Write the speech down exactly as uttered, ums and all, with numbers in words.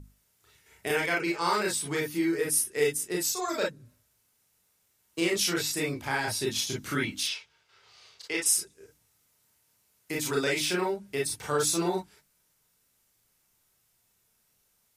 And I got to be honest with you, it's it's it's sort of an interesting passage to preach. It's it's relational, it's personal.